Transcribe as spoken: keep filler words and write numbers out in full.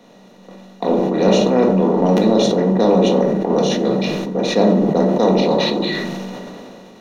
El pollastre normalment es trenca a les articulacions, deixant intacte els ossos.